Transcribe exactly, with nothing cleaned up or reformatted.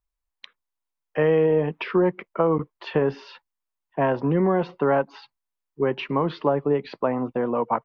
A trichotis has numerous threats, which most likely explains their low population.